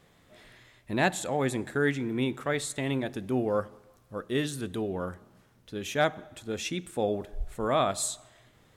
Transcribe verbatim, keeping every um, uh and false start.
And that's always encouraging to me. Christ standing at the door, or is the door, to the sheep, to the sheepfold for us,